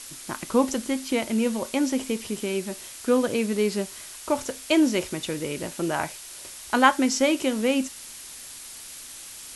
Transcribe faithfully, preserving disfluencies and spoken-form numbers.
Nou, ik hoop dat dit je in ieder geval inzicht heeft gegeven. Ik wilde even deze korte inzicht met jou delen vandaag. En laat mij zeker weten